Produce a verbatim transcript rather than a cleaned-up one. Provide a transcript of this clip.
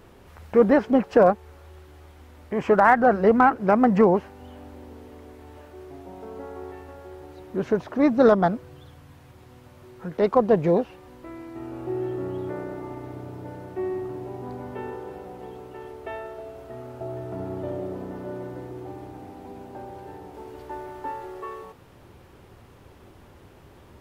To this mixture, you should add the lemon, lemon juice. You should squeeze the lemon and take out the juice.